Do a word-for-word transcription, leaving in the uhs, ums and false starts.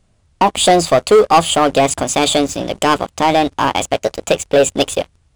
Auctions for two offshore gas concessions in the Gulf of Thailand are expected to take place next year.